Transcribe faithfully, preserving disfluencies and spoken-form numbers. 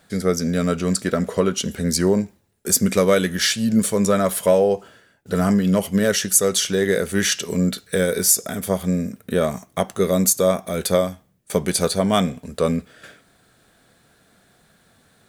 beziehungsweise Indiana Jones geht am College in Pension, ist mittlerweile geschieden von seiner Frau. Dann haben ihn noch mehr Schicksalsschläge erwischt und er ist einfach ein ja, abgeranzter, alter, verbitterter Mann. Und dann